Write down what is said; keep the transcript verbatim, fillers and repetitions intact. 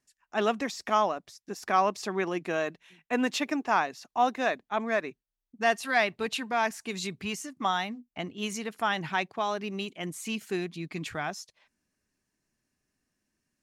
I love their scallops. The scallops are really good. And the chicken thighs, all good. I'm ready. That's right. ButcherBox gives you peace of mind and easy to find high quality meat and seafood you can trust.